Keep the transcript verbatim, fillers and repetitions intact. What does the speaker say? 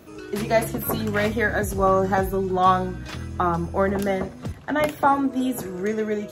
If you guys can see right here as well, it has the long um, ornament. And I found these really, really